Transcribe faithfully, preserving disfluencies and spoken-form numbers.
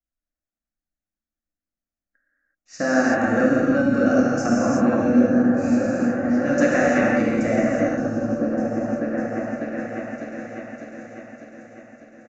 ใช่เริ่มเริ่มเบื่อสมองเริ่มเริ่มเริ่มจะกลายเป็นเพลงแจ๊ส